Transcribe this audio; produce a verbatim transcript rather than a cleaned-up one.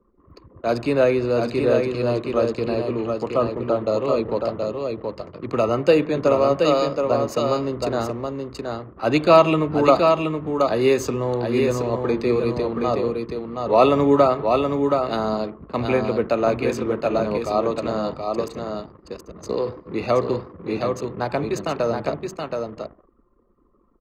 రాజకీయ రాజకీయ రాజకీయ నాయకులు రాజకీయ నాయకులు కొట్లాడుకుంటా అంటారు, అయిపోతుంటారు అయిపోతుంటారు ఇప్పుడు అదంతా అయిపోయిన తర్వాత అయిపోయిన తర్వాత సంబంధించిన సంబంధించిన అధికారులను అధికారులను కూడా ఐఏఎస్లను ఐఏఎస్ అప్పుడైతే ఎవరైతే ఉన్నారో ఎవరైతే ఉన్నారో వాళ్ళను కూడా వాళ్ళను కూడా కంప్లైంట్లు పెట్టాలా, కేసులు పెట్టాలా ఆలోచన ఆలోచన చేస్తున్నా. So we have to we have to నాకు అనిపిస్తా ఉంటది నాకు అనిపిస్తా ఉంటది అంతా